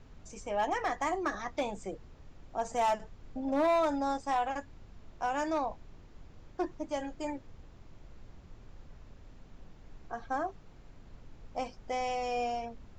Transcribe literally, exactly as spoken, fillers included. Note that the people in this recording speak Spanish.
Si se van a matar, mátense. O sea, no, no, o sea, ahora, ahora no, ya no tiene, ajá, este,